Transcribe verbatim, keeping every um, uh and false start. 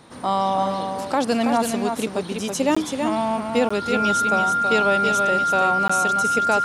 В каждой номинации будет три победителя. Первые три места. Первое место – это у нас сертификат